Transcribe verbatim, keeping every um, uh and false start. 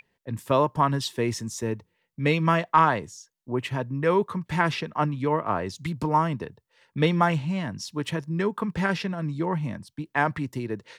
and fell upon his face and said, May my eyes, which had no compassion on your eyes, be blinded. May my hands, which had no compassion on your hands, be amputated.